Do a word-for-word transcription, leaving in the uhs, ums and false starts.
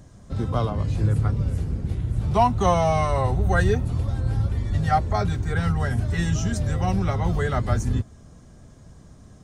Pas là-bas, chez les paniers. Donc, euh, vous voyez, il n'y a pas de terrain loin. Et juste devant nous, là-bas, vous voyez la basilique.